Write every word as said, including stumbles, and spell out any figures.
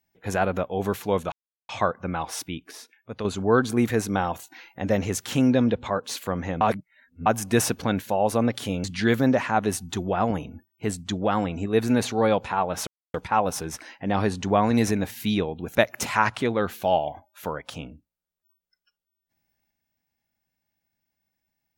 because out of the overflow of the heart, the mouth speaks. But those words leave his mouth, and then his kingdom departs from him. God, God's discipline falls on the king. He's driven to have his dwelling, his dwelling. He lives in this royal palace or palaces, and now his dwelling is in the field with spectacular fall for a king.